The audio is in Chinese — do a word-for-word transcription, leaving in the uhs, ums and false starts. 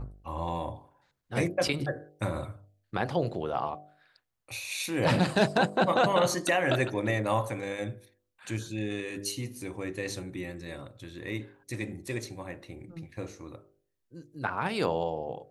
哦，哎，那那听那嗯，蛮痛苦的啊。是哎，通通通常是家人在国内，然后可能就是妻子会在身边，这样就是哎，这个你这个情况还挺挺特殊的。哪有？